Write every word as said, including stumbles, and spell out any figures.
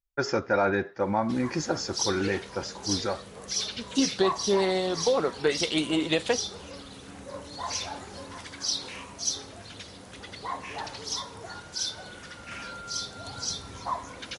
Questo te l'ha detto, ma mi- chissà se Colletta, scusa. Sì, perché, boh, no, beh, cioè, in in effetti,